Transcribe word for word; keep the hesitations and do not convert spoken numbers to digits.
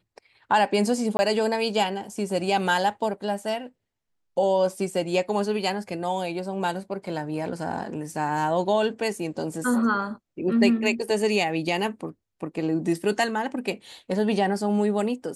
Ahora pienso si fuera yo una villana, si sería mala por placer o si sería como esos villanos que no, ellos son malos porque la vida los ha- les ha dado golpes y entonces, Ajá. ¿usted cree Ujú. que usted sería villana por, porque le disfruta el mal? Porque esos villanos son muy bonitos.